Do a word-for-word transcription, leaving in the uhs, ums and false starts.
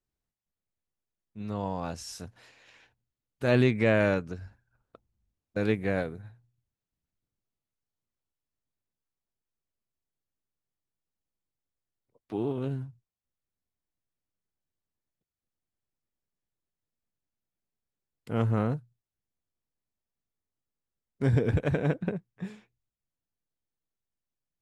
Nossa, tá ligado, tá ligado. Pô, aham.